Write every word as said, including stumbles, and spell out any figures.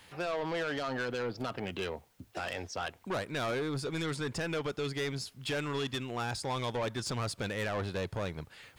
Well, when we were younger, there was nothing to do uh, inside. Right. No, it was. I mean, there was Nintendo, but those games generally didn't last long. Although I did somehow spend eight hours a day playing them.